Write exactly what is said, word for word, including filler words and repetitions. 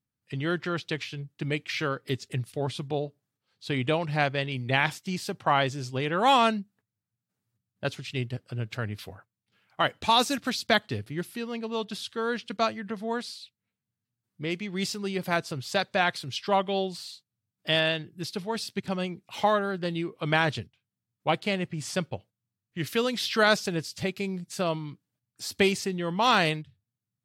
in your jurisdiction to make sure it's enforceable so you don't have any nasty surprises later on. That's what you need an attorney for. All right, positive perspective. You're feeling a little discouraged about your divorce. Maybe recently you've had some setbacks, some struggles, and this divorce is becoming harder than you imagined. Why can't it be simple? If you're feeling stressed and it's taking some space in your mind,